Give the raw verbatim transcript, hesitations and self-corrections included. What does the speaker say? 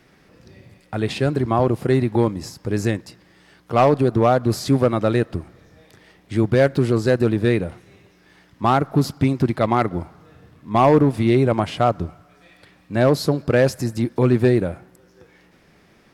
Alexandre Mauro Freire Gomes, presente. Cláudio Eduardo Silva Nadaleto. Gilberto José de Oliveira. Marcos Pinto de Camargo. Mauro Vieira Machado. Nelson Prestes de Oliveira.